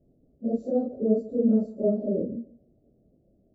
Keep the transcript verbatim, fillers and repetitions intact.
The shock was too much for him.